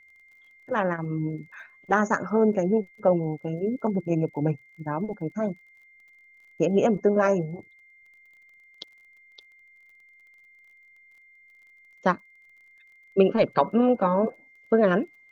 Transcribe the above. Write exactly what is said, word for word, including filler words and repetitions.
tức là làm đa dạng hơn cái nhu cầu, cái công việc nghề nghiệp của mình. Đó một cái thay thì em nghĩ là một tương lai. Dạ, mình phải có có phương án.